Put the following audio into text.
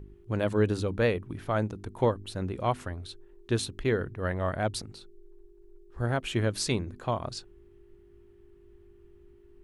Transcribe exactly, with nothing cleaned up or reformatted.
Whenever it is obeyed, we find that the corpse and the offerings disappear during our absence. Perhaps you have seen the cause.